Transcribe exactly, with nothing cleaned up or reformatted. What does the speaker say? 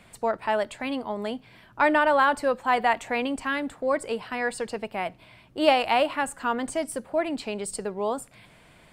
Sport pilot training only are not allowed to apply that training time towards a higher certificate. E A A has commented supporting changes to the rules.